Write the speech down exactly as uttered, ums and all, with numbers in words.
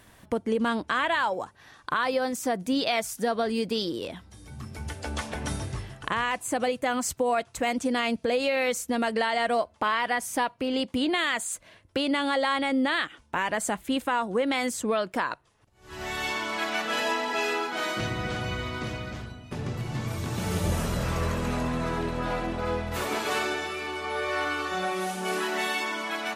limang araw ayon sa D S W D. At sa balitang sport, twenty-nine players na maglalaro para sa Pilipinas pinangalanan na para sa FIFA Women's World Cup.